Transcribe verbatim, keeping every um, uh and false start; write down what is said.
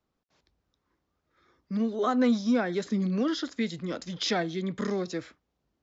ну ладно я если не можешь ответить не отвечай я не против